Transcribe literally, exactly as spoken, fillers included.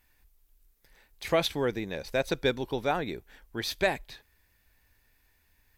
Trustworthiness, that's a biblical value. Respect.